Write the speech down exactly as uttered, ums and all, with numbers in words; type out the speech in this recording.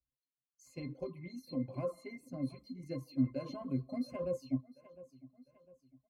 Ces produits sont brassés sans utilisation d'agents de conservation.